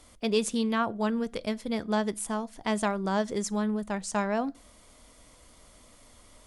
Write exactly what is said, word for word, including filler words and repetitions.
And is he not one with the infinite love itself, as our love is one with our sorrow?